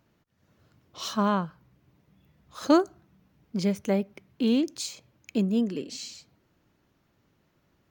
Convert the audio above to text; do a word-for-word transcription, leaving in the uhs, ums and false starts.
Ha. H, just like H in English.